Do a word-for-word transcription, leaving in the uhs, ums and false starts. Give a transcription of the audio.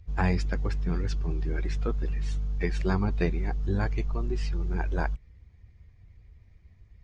A esta cuestión respondió Aristóteles: es la materia la que condiciona la